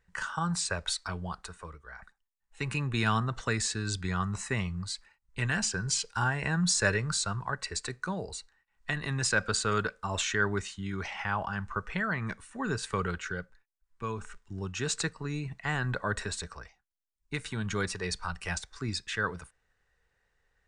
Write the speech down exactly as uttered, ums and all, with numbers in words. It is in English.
concepts I want to photograph. Thinking beyond the places, beyond the things, in essence, I am setting some artistic goals. And in this episode, I'll share with you how I'm preparing for this photo trip, both logistically and artistically. If you enjoyed today's podcast, please share it with a friend.